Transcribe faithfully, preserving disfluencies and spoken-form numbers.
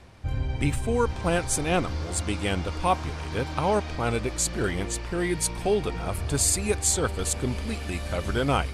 Before plants and animals began to populate it, our planet experienced periods cold enough to see its surface completely covered in ice.